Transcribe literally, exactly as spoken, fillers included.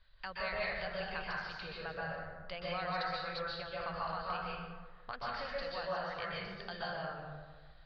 Albert evidently captains me to his mother, dang large to reverse young Cavalcanti. Monte Cristo was for an instant alone.